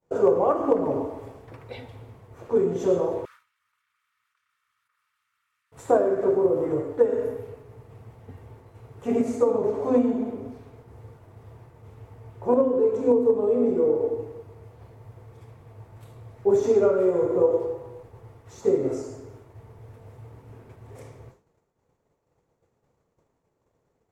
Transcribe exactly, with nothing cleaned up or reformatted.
それはマルコの福音書の伝えるところによってキリストの福音、この出来事の意味を教えられようとしています。